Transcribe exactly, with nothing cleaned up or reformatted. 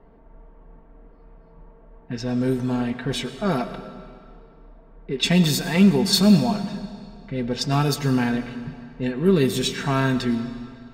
As I move my cursor up, it changes angle somewhat, okay, but it's not as dramatic, and it really is just trying to